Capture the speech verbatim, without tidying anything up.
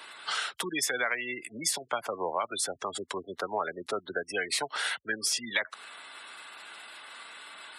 Tous les salariés n'y sont pas favorables. Certains s'opposent notamment à la méthode de la direction, même si la